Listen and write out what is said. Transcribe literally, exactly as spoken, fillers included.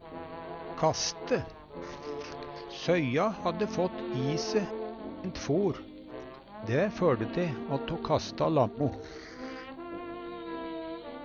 Kastet. Søya hadde fått i seg et fôr. Det førte til at hun kastet lammo.